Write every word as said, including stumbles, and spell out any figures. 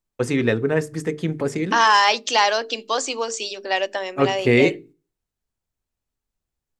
Imposible. ¿Alguna vez viste Kim Possible? Ay, claro, Kim Possible, sí, yo claro, también me la Ok. vi.